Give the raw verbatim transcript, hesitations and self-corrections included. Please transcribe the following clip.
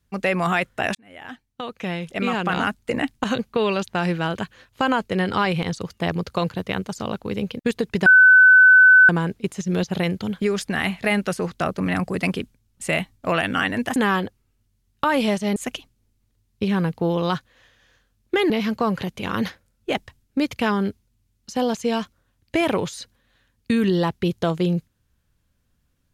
mutta ei mua haittaa, jos ne jää. Okei, en mä ole fanaattinen. Kuulostaa hyvältä. Fanaattinen aiheen suhteen, mutta konkretian tasolla kuitenkin. Pystyt pitämään itsesi myös rentona. Just näin. Rento suhtautuminen on kuitenkin se olennainen tässä. Näen aiheeseensäkin. Ihana kuulla. Mennään ihan konkretiaan. Jep. Mitkä on sellaisia perus ylläpitovinkkejä?